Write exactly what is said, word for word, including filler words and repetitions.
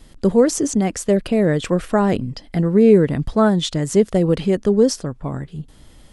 The horses next their carriage were frightened and reared and plunged as if they would hit the Whistler party.